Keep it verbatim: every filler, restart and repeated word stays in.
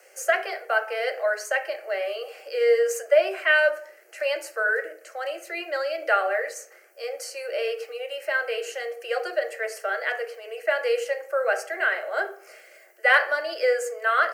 Second bucket, or second way, is they have transferred twenty-three million dollars into a Community Foundation Field of Interest Fund at the Community Foundation for Western Iowa. That money is not